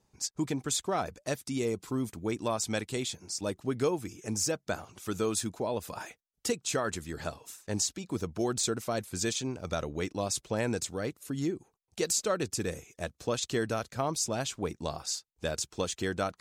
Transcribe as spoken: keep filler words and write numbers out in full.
who can prescribe F D A-approved weight loss medications like Wegovy and Zepbound for those who qualify. Take charge of your health and speak with a board-certified physician about a weight loss plan that's right for you. Get started today at plushcare.com slash weight loss. That's plushcare.com